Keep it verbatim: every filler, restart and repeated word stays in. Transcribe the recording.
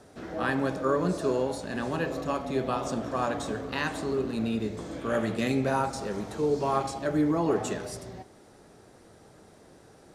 I'm with Irwin Tools, and I wanted to talk to you about some products that are absolutely needed for every gang box, every toolbox, every roller chest.